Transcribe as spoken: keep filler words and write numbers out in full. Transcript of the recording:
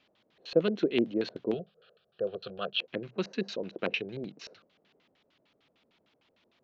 Seven to eight years ago, there was much emphasis on special needs.